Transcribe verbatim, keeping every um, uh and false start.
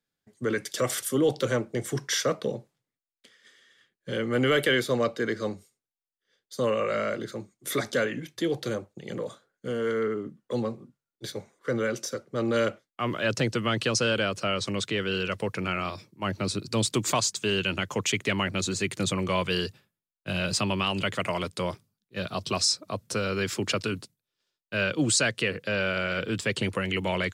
väldigt kraftfull återhämtning fortsatt då. Men nu verkar det ju som att det liksom snarare liksom flackar ut i återhämtningen då. Om man liksom generellt sett. Men jag tänkte man kan säga det att här som de skrev i rapporten här, marknads, de stod fast vid den här kortsiktiga marknadsutsikten som de gav i eh, samband med andra kvartalet då, eh, Atlas, att eh, det är fortsatt ut, eh, osäker eh, utveckling på den globala